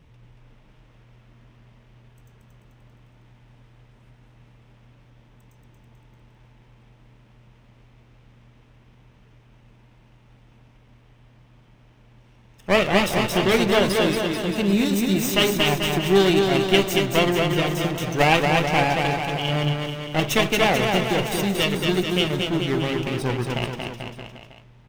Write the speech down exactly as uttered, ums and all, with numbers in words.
Alright, awesome. So there you go. So you can use these sitemaps to really uh, get some better indexing to drive more traffic, and uh, check it out. I think you'll see that it really can improve your rankings over time.